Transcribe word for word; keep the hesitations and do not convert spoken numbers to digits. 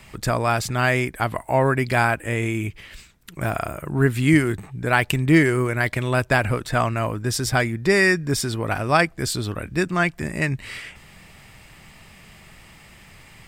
Until last night, I've already got a uh, review that I can do, and I can let that hotel know, this is how you did, this is what I liked, this is what I didn't like. And